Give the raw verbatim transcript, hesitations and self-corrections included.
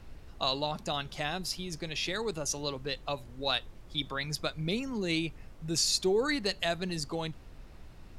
uh, Locked On Cavs. He's going to share with us a little bit of what he brings, but mainly the story that Evan is going